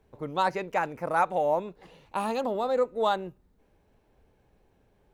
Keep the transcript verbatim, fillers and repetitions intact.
ขอบคุณมากเช่นกันครับผมอ่างั้นผมว่าไม่รบกวน